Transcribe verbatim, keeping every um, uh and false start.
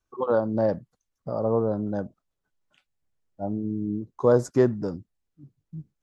رجل عناب. آه، رجل عناب. كان كويس جدا.